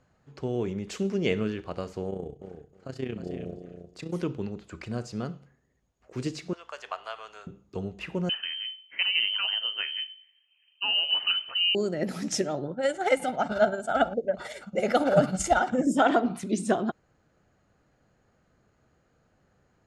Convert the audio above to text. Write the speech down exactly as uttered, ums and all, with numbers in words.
더 이미 충분히 에너지를 받아서 사실 뭐 친구들 보는 것도 좋긴 하지만 굳이 친구들까지 만나면은 너무 피곤한. 좋은 에너지라고. 회사에서 만나는 사람들은 내가 원치 않은 사람들이잖아.